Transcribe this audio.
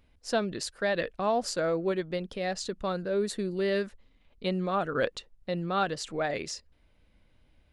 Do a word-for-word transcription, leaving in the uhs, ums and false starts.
Some discredit also would have been cast upon those who live in moderate and modest ways.